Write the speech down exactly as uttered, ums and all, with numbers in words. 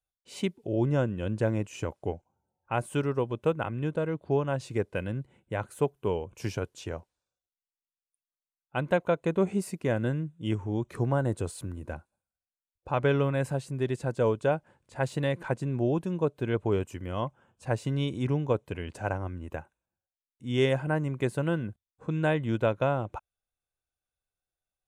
십오 년 연장해 주셨고 앗수르로부터 남유다를 구원하시겠다는 약속도 주셨지요. 안타깝게도 히스기야는 이후 교만해졌습니다. 바벨론의 사신들이 찾아오자 자신의 가진 모든 것들을 보여주며 자신이 이룬 것들을 자랑합니다. 이에 하나님께서는 훗날 유다가